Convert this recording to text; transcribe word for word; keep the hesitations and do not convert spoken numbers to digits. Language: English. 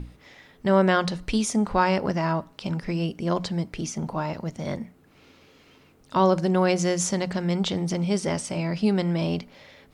No amount of peace and quiet without can create the ultimate peace and quiet within. All of the noises Seneca mentions in his essay are human-made,